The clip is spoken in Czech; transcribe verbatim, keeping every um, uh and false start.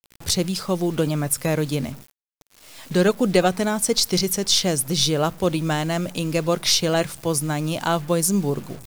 převýchovu do německé rodiny. Do roku devatenáct set čtyřicet šest žila pod jménem Ingeborg Schiller v Poznani a v Boisenburgu.